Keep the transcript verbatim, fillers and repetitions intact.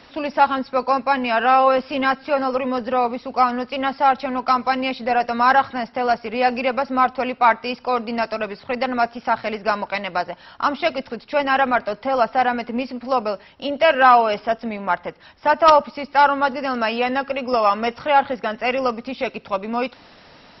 სული სახელმწიფო კომპანია რაოესი ნაციონალური მოძრაობის უკანონო წინასაარჩევნო კამპანიაში და რატომ არ ახდენს თელასი რეაგირებას მმართველი პარტიის კოორდინატორების მხრიდან მათი სახელის გამოყენებაზე. Ამ შეკითხვით ჩვენ არა მარტო თელას, არამედ მის მფლობელ ინტერრაოესაც მივმართეთ. სათა ოფისის წარმომადგენელმა იანა კრიგლოვამ მეცხრე არხისგან წერილობითი შეკითხვები მოითხოვა.